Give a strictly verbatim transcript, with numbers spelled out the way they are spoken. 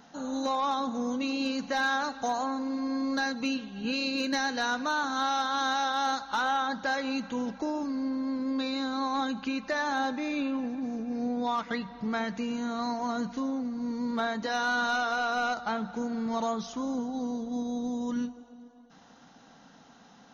الله ميثاق النبيين لما آتيتكم من كتاب وحكمة ثم جاءكم رسول